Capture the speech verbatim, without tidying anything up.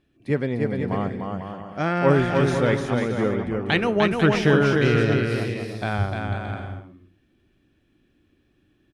Do you have anything in mind? Uh, or is it just like, I'm gonna do everything? I know one I know for one sure, sure is... Um,